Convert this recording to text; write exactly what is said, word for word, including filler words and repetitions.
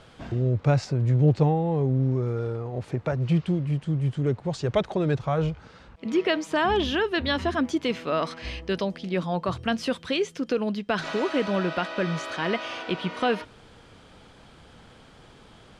où on passe du bon temps, où euh, on ne fait pas du tout, du tout, du tout la course, il n'y a pas de chronométrage. Dit comme ça, je veux bien faire un petit effort. D'autant qu'il y aura encore plein de surprises tout au long du parcours et dont le parc Paul Mistral. Et puis preuve